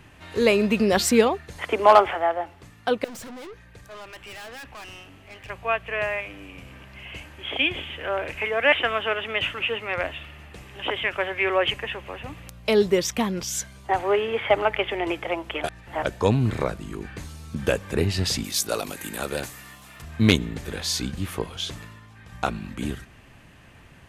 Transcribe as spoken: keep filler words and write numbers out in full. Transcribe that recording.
La indignació? Estic molt enfadada. El cansament? La matinada, quan entre quatre i, i sis, aquella hora són les hores més fluixes meves. No sé si és una cosa biològica, suposo. El descans. Avui sembla que és una nit tranquil·la. A Com Ràdio, de tres a sis de la matinada, mentre sigui fosc, amb Vir